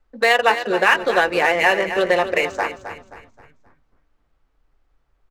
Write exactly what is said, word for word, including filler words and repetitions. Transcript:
ver la ciudad todavía eh, adentro de la presa.